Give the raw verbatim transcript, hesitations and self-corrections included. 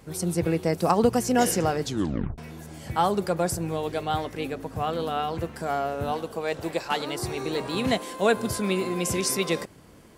senzibilitetu. Alduka si nosila već? Alduka, baš sam ovoga malo prije ga pohvalila. Alduka, Aldukove duge haljine su mi bile divne. Ovaj put su mi, mi se više sviđaju.